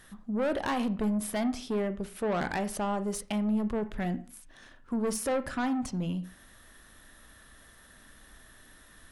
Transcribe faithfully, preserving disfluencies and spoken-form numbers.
Would I had been sent here before I saw this amiable prince, who was so kind to me.